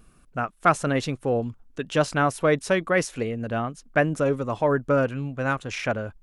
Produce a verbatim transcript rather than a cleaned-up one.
That fascinating form, that just now swayed so gracefully in the dance, bends over the horrid burden without a shudder.